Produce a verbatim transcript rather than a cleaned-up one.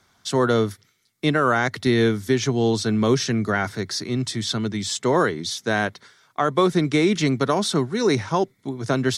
sort of interactive visuals and motion graphics into some of these stories that are both engaging but also really help with under,